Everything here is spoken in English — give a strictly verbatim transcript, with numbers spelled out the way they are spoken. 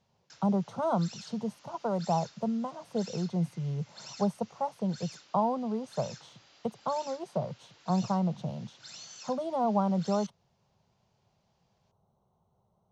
Under Trump, she discovered that the massive agency was suppressing its own research, its own research on climate change. Helena wanted George